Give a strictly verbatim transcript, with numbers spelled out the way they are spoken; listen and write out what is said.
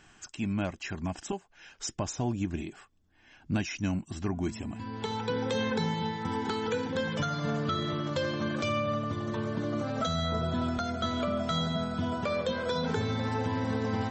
Мэр Черновцов спасал евреев. Начнем с другой темы.